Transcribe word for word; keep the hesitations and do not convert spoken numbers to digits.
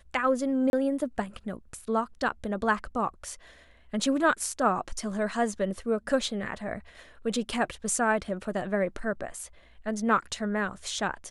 thousand millions of banknotes locked up in a black box, and she would not stop till her husband threw a cushion at her, which he kept beside him for that very purpose, and knocked her mouth shut.